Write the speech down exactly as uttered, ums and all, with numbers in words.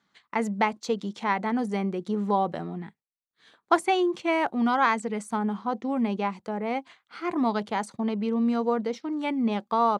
از بچگی کردن و زندگی وا بمونن. واسه این که اونا رو از رسانه ها دور نگه داره، هر موقع که از خونه بیرون می آوردشون یه نقاب